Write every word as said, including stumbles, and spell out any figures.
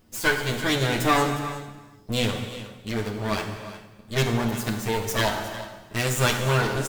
Starts getting trained in a tone, Neo, you're the one. You're the one that's gonna save us all. And it's like one of,